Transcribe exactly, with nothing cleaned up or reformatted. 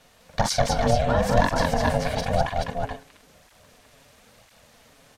Das, was jemals geantwortet wurde.